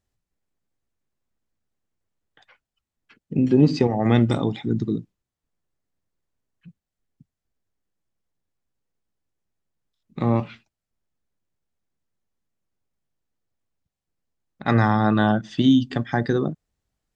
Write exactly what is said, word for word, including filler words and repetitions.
اندونيسيا وعمان بقى والحاجات دي كلها. اه، انا انا في كام حاجه كده بقى.